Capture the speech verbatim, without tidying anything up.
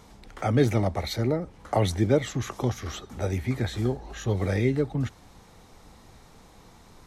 A més de la parcel·la, els diversos cossos d'edificació sobre ella construïts.